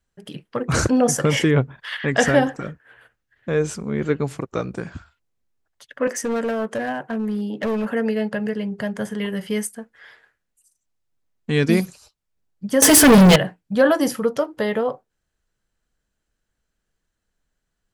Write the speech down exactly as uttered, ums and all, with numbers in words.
aquí, porque no sé. Contigo, Ajá, exacto. Es muy reconfortante. porque si no la otra, a mi, a mi mejor amiga en cambio le encanta salir de fiesta. ¿Y a ti? Y yo soy su niñera. Yo lo disfruto, pero